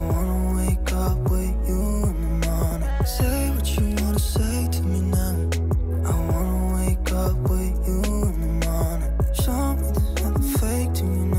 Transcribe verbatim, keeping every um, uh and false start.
Wanna wake up with you in the morning. Say what you wanna say to me now. I wanna wake up with you in the morning. Show me there's nothing fake to you now.